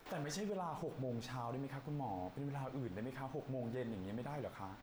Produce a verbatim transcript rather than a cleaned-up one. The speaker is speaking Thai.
แต่ไม่ใช่เวลาหกโมงเช้าได้ไหมคะคุณหมอเป็นเวลาอื่นได้ไหมคะหกโมงเย็นอย่างนี้ไม่ได้เหรอคะ